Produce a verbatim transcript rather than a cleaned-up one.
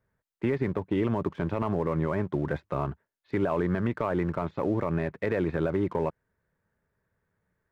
Tiesin toki ilmoituksen sanamuodon jo entuudestaan, sillä olimme Mikaelin kanssa uhranneet edellisellä viikolla